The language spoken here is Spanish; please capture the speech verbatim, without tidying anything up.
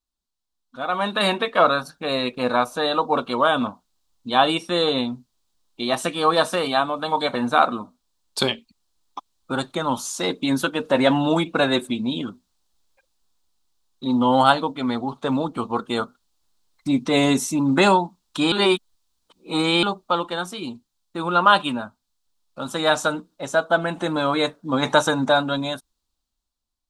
Claramente hay gente que habrá que querrá hacerlo porque, bueno, ya dice que ya sé qué voy a hacer, ya no tengo que pensarlo. Sí. Pero es que no sé, pienso que estaría muy predefinido y no es algo que me guste mucho porque si te si veo que es lo- para lo que nací, según la máquina, entonces ya san- exactamente me voy a, me voy a estar centrando en eso.